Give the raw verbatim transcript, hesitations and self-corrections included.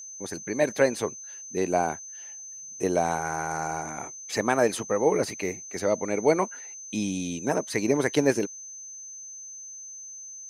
pues el primer trend zone de la, de la semana del Super Bowl, así que, que se va a poner bueno. Y nada, pues seguiremos aquí en Desde el